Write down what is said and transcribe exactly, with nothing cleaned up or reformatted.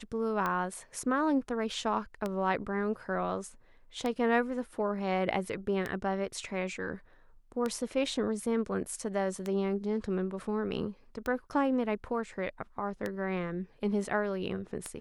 soft blue eyes, smiling through a shock of light brown curls, shaken over the forehead as it bent above its treasure, bore sufficient resemblance to those of the young gentleman before me to proclaim it a portrait of Arthur Graham in his early infancy.